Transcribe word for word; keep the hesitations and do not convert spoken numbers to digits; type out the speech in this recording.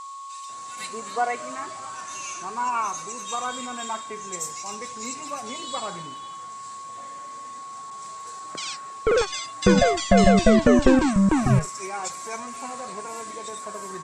দুধ বাড়াই কিনা? না না, দুধ বাড়াবি না নাক টিপলে, কন্ডেক্ট মিল্ক বাড়াবি না। তেমন সময় ভোটার অধিকার ফটোকপি